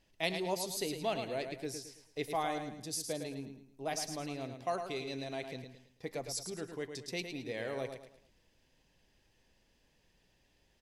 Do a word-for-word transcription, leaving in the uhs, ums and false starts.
And you also save money, right? Because if I'm just spending less money on parking and then I can pick up a scooter quick to take me there, like